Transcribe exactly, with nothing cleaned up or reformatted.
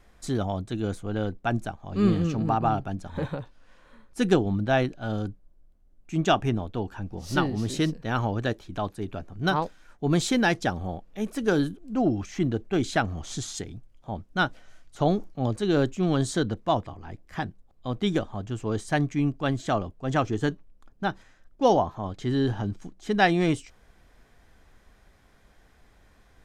是哦，这个所谓的班长哦，因为凶巴巴的班长、嗯、这个我们在呃军教片哦都有看过。那我们先等一下我会再提到这一段。那我们先来讲哦，哎，这个入伍训的对象哦是谁？哦，那从哦这个军文社的报道来看哦，第一个哈、哦、就所谓三军官校的官校学生。那过往哈、哦、其实很现在因为